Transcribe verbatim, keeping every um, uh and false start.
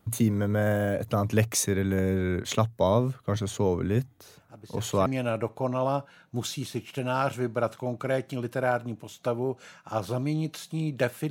en time med et eller annet lekser eller slappe av, kanskje sove litt. Aby se přeměna dokonala, musí si čtenář vybrat konkrétní literární postavu a zaměnit s ní definici